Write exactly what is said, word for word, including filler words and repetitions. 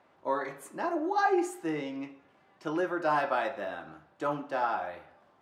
Or it's not a wise thing to live or die by them. Don't die.